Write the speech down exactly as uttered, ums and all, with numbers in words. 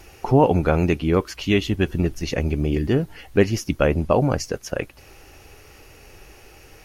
Chorumgang der Georgskirche befindet sich ein Gemälde, welches die beiden Baumeister zeigt.